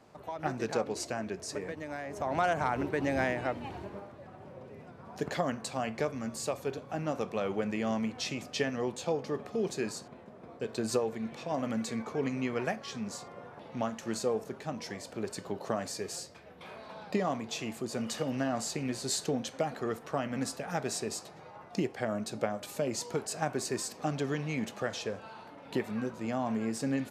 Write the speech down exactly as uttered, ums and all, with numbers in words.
and the double standards here. The current Thai government suffered another blow when the Army Chief General told reporters that dissolving parliament and calling new elections might resolve the country's political crisis. The Army Chief was until now seen as a staunch backer of Prime Minister Abhisit. The apparent about-face puts Abhisit under renewed pressure, given that the army is an